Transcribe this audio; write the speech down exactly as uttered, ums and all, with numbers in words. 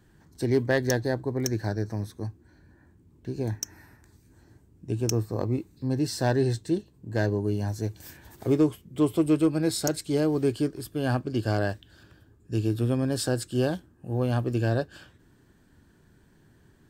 चलिए बैक जाके आपको पहले दिखा देता हूँ उसको, ठीक है। देखिए दोस्तों, अभी मेरी सारी हिस्ट्री गायब हो गई यहाँ से। अभी तो दोस्तों जो जो मैंने सर्च किया है वो देखिए इस पर यहाँ पे दिखा रहा है। देखिए जो जो मैंने सर्च किया है वो यहाँ पे दिखा रहा है।